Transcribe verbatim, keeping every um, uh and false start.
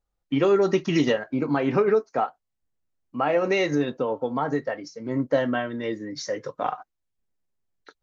いろいろできるじゃない、いろ、まあいろいろっつか、マヨネーズとこう混ぜたりして、明太マヨネーズにしたりとか、